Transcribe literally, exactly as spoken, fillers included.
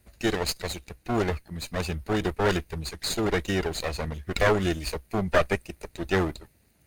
Kirvest kasutab puulõhkumismasin puidu poolitamiseks suure kiiruse asemel hüdraulilise pumba tekitatud jõudu.